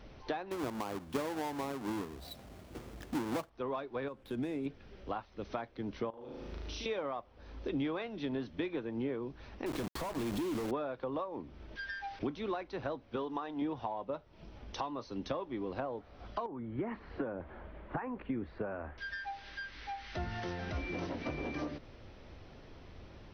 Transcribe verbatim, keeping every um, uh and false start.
Standing on my dome on my wheels. You look the right way up to me, laughed the Fat Controller. Cheer up, the new engine is bigger than you and can probably do the work alone. Would you like to help build my new harbor? Thomas and Toby will help. Oh yes, sir. Thank you, sir.